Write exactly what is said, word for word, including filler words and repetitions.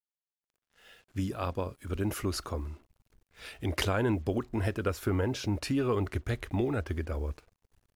Wie aber über den Fluss kommen? In kleinen Booten hätte das für Menschen, Tiere und Gepäck Monate gedauert.